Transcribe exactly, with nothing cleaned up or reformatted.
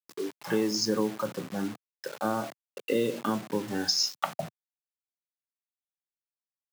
treize zéro quatre-vingt-un et en province.